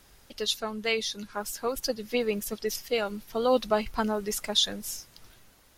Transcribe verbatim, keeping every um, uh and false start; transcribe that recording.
Heritage Foundation has hosted viewings of this film followed by panel discussions.